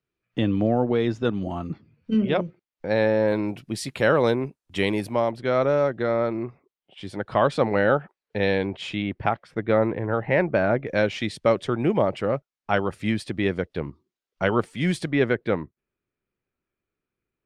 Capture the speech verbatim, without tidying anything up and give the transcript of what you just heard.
in more ways than one. Mm-hmm. Yep. And we see Carolyn. Janie's mom's got a gun. She's in a car somewhere, and she packs the gun in her handbag as she spouts her new mantra, I refuse to be a victim. I refuse to be a victim.